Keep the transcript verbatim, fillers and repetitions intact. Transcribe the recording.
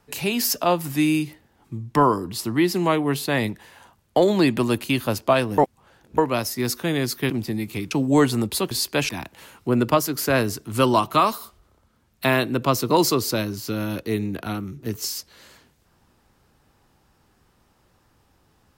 case of the birds, the reason why we're saying only b'lekichas bailin or b'asiyas kohen is to indicate words in the pasuk, especially that when the pasuk says v'lakach, and the pasuk also says uh, in um, it's